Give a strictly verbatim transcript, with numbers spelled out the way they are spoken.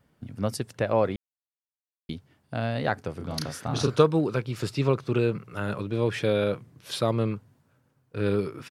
W nocy w teorii. Jak to wygląda w Stanach? To był taki festiwal, który odbywał się w samym